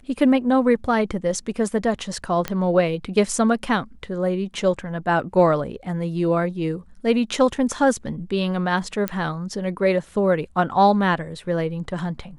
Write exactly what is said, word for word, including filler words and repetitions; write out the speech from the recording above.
He could make no reply to this because the Duchess called him away to give some account to Lady Chiltern about Goarly and the U R U, Lady Chiltern's husband being a master of hounds and a great authority on all matters relating to hunting.